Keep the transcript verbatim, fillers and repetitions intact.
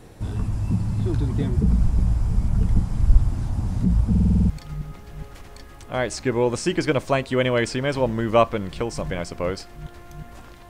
Show to the camera. Alright, Skibble. The Seeker's gonna flank you anyway, so you may as well move up and kill something, I suppose.